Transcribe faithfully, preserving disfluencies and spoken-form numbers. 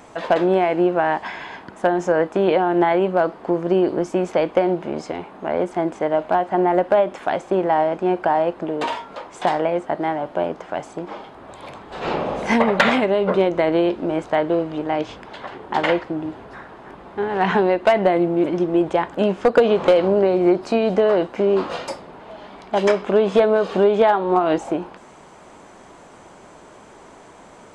La famille arrive à s'en sortir et on arrive à couvrir aussi certains besoins. Vous voyez, ça ne sera pas, ça n'allait pas être facile, là, rien qu'avec le salaire, ça n'allait pas être facile. Ça me plairait bien d'aller m'installer au village avec lui. Voilà, mais pas dans l'immédiat. Il faut que je termine les études et puis j'ai mes projets, mes projets à moi aussi.